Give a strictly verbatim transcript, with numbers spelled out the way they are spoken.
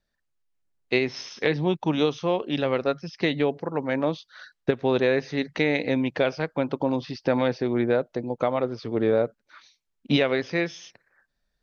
Es, es muy curioso y la verdad es que yo por lo menos te podría decir que en mi casa cuento con un sistema de seguridad, tengo cámaras de seguridad y a veces